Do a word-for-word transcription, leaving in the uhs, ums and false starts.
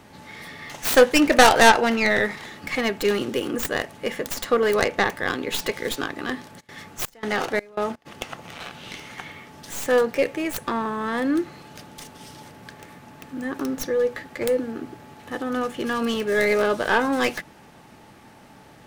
So think about that when you're kind of doing things, that if it's totally white background, your sticker's not going to stand out very well. So get these on. And that one's really crooked. And I don't know if you know me very well, but I don't like